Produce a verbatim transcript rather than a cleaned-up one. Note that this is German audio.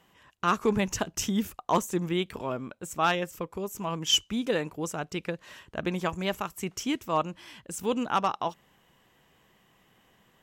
argumentativ aus dem Weg räumen. Es war jetzt vor kurzem auch im Spiegel ein großer Artikel, da bin ich auch mehrfach zitiert worden. Es wurden aber auch